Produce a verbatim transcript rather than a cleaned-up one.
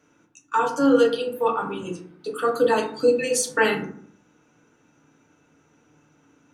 After lurking for a minute, the crocodile quickly sprang